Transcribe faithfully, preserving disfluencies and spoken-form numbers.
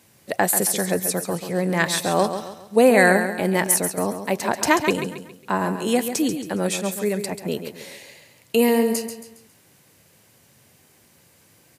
a sisterhood circle here in Nashville, where in that circle I taught tapping, um, E F T, emotional freedom technique. And